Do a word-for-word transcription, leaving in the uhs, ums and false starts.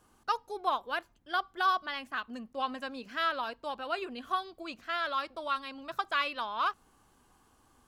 ก็กูบอกว่ารอบๆแมลงสาบหนึ่งตัวมันจะมีอีกห้าร้อยตัวแปลว่าอยู่ในห้องกูอีกห้าร้อยตัวไงมึงไม่เข้าใจหรอ